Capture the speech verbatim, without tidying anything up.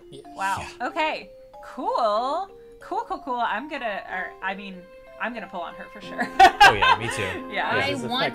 Yes. Wow. Yeah. Okay. Cool. Cool, cool, cool. I'm gonna, or, I mean, I'm gonna pull on her for sure. Oh yeah, me too. Yeah. I want